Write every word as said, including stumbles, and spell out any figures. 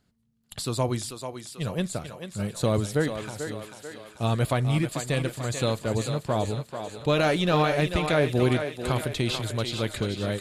So it's always, so it's always, you know, inside, you know, inside right? So I was very so passive. Was very, um, if I needed um, if to stand up for myself, that wasn't a problem. But, uh, you know, I, I think I avoided confrontation as much as I could, right?